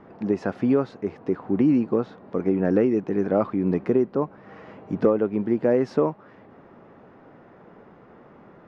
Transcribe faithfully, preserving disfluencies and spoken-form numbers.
desafíos este, jurídicos, porque hay una ley de teletrabajo y un decreto, y todo lo que implica eso.